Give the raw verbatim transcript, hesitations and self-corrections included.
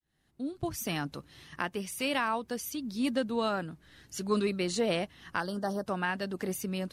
um por cento, a terceira alta seguida do ano. Segundo o I B G E, além da retomada do crescimento